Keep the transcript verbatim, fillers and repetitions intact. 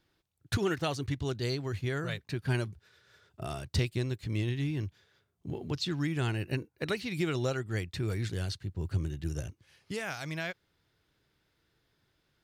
two hundred thousand people a day were here right. to kind of uh, take in the community. And w- what's your read on it? And I'd like you to give it a letter grade, too. I usually ask people who come in to do that. Yeah, I mean, I...